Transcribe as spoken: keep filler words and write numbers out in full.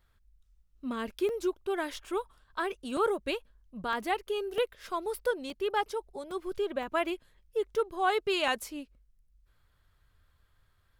মার্কিন যুক্তরাষ্ট্র আর ইউরোপে বাজারকেন্দ্রিক সমস্ত নেতিবাচক অনুভূতির ব্যাপারে একটু ভয় পেয়ে আছি।